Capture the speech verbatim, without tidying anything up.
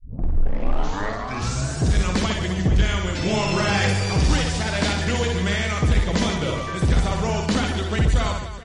And I'm wiping you down with warm rags. I'm rich, how did I do it, man? I'll take them under. It's cause I roll crap to bring trouble.